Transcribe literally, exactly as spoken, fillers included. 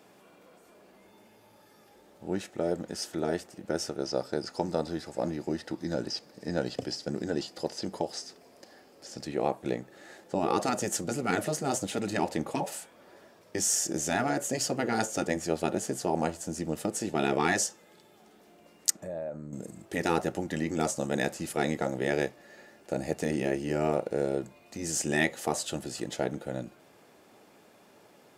Ruhig bleiben ist vielleicht die bessere Sache. Es kommt natürlich darauf an, wie ruhig du innerlich, innerlich bist. Wenn du innerlich trotzdem kochst, bist du natürlich auch abgelenkt. So, Arthur hat sich jetzt ein bisschen beeinflussen lassen, schüttelt hier auch den Kopf. Ist selber jetzt nicht so begeistert, denkt sich, was war das jetzt? Warum mache ich jetzt einen siebenundvierzig? Weil er weiß, ähm, Peter hat ja Punkte liegen lassen und wenn er tief reingegangen wäre, dann hätte er hier äh, dieses Lag fast schon für sich entscheiden können.